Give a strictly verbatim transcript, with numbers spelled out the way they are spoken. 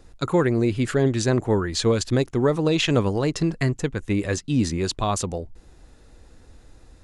Accordingly, he framed his enquiry so as to make the revelation of a latent antipathy as easy as possible.